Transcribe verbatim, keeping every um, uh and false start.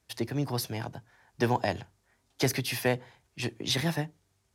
J'étais comme une grosse merde devant elle. Qu'est-ce que tu fais? Je, j'ai rien fait.